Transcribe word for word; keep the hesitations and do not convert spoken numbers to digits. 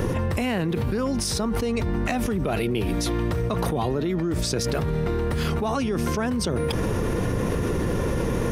and build something everybody needs, a quality roof system. While your friends are